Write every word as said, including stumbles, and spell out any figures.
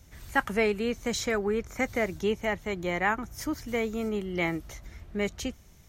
Taqbaylit, tacawit, tatergit ar taggara d tutlayin i llant, mačči